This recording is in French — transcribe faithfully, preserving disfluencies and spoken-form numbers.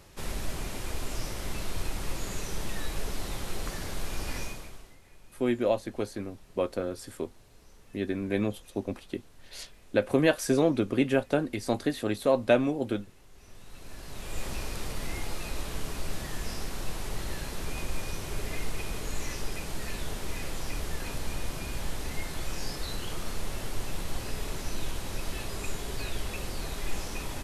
Faux et... Oh, c'est quoi ces noms? Bon, c'est faux. Il y a des... Les noms sont trop compliqués. La première saison de Bridgerton est centrée sur l'histoire d'amour de...